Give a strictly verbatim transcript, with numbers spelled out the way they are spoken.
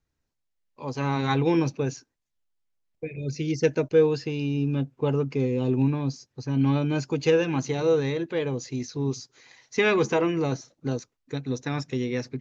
O sea, algunos, pues. Pero sí, Z P U, sí me acuerdo que algunos, o sea, no, no escuché demasiado de él, pero sí sus, sí me gustaron las, las, los temas que llegué a escuchar.